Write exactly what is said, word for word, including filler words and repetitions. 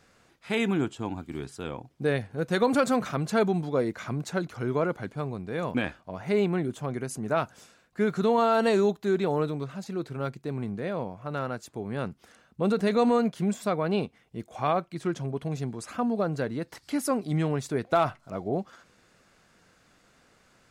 해임을 요청하기로 했어요. 네, 대검찰청 감찰본부가 이 감찰 결과를 발표한 건데요. 네. 어, 해임을 요청하기로 했습니다. 그 그동안의 의혹들이 어느 정도 사실로 드러났기 때문인데요. 하나하나 짚어보면 먼저 대검은 김 수사관이 이 과학기술정보통신부 사무관 자리에 특혜성 임용을 시도했다라고